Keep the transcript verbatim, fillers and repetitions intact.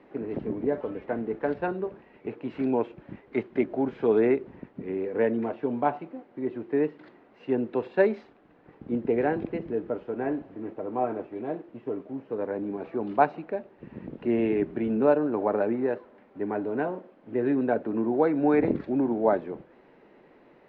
de seguridad cuando están descansando, es que hicimos este curso de eh, reanimación básica. Fíjense ustedes, ciento seis integrantes del personal de nuestra Armada Nacional hizo el curso de reanimación básica que brindaron los guardavidas de Maldonado. Les doy un dato, en Uruguay muere un uruguayo